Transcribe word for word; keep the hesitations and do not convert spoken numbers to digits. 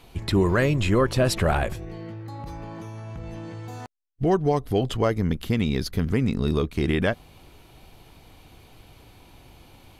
to arrange your test drive. Boardwalk Volkswagen McKinney is conveniently located at